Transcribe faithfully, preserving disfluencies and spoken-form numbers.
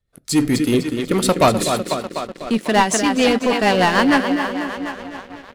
τζι πι τι και μας απάντησε. Η φράση «βλέπω καλά»